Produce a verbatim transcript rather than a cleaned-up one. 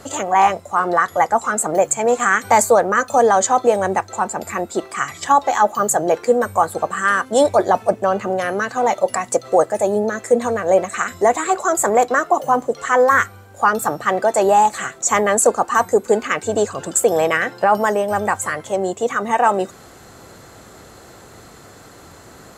ที่แข็งแรงความรักและก็ความสำเร็จใช่ไหมคะแต่ส่วนมากคนเราชอบเรียงลำดับความสำคัญผิดค่ะชอบไปเอาความสำเร็จขึ้นมาก่อนสุขภาพยิ่งอดหลับอดนอนทำงานมากเท่าไหร่โอกาสเจ็บป่วยก็จะยิ่งมากขึ้นเท่านั้นเลยนะคะแล้วถ้าให้ความสำเร็จมากกว่าความผูกพันล่ะความสัมพันธ์ก็จะแย่ค่ะฉะนั้นสุขภาพคือพื้นฐานที่ดีของทุกสิ่งเลยนะเรามาเรียงลำดับสารเคมีที่ทำให้เรามี